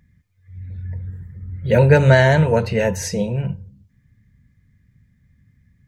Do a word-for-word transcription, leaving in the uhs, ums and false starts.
Younger man what he had seen.